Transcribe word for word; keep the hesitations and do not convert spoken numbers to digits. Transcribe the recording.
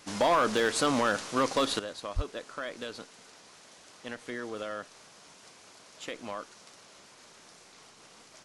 barb there somewhere real close to that, so I hope that crack doesn't interfere with our check mark.